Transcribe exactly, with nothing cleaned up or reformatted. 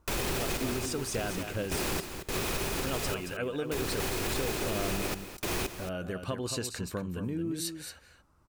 it was so sad because, and I'll tell you that. So, so um, uh, their publicist confirmed the news.